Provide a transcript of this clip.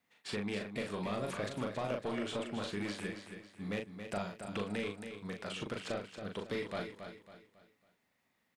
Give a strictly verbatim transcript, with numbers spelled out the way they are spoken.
σε μια εβδομάδα. Ευχαριστούμε πάρα πολύ εσάς που μας στηρίζετε με τα donate, με τα super chat, με το PayPal